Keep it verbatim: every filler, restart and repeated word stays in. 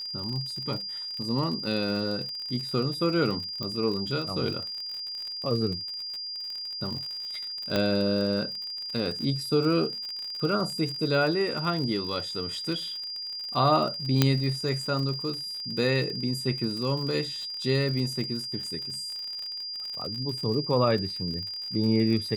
Tamam, süper. O zaman eee, ilk sorunu soruyorum. Hazır olunca Tamam. söyle. Hazırım. Tamam. Eee, evet, ilk soru Fransız İhtilali hangi yıl başlamıştır? A bin yedi yüz seksen dokuz, B bin sekiz yüz on beş, C bin sekiz yüz kırk sekiz. Abi bu soru kolaydı şimdi. bin yedi yüz